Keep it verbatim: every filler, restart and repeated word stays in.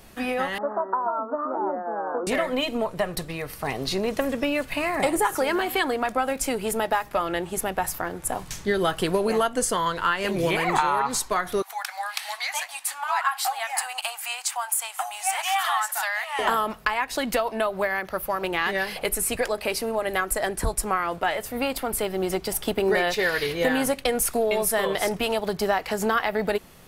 You. Uh, oh, you don't need more, them to be your friends. You need them to be your parents. Exactly, and my family. My brother, too. He's my backbone, and he's my best friend, so. You're lucky. Well, we yeah. love the song, I Am Woman, yeah. Jordin Sparks. We look forward to more, more music. Thank you. Tomorrow, actually, oh, yeah. I'm doing a V H one Save the oh, Music yeah, concert. Yeah. Um, I actually don't know where I'm performing at. Yeah. It's a secret location. We won't announce it until tomorrow, but it's for V H one Save the Music, just keeping Great the, charity, yeah. the music in schools, in schools. And, and being able to do that, because not everybody